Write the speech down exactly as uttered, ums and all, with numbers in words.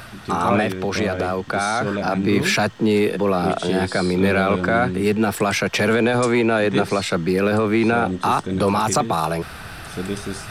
Máme v požiadavkách, aby v šatni bola nejaká minerálka, jedna fľaša červeného vína, jedna fľaša bieleho vína a domáca pálenka.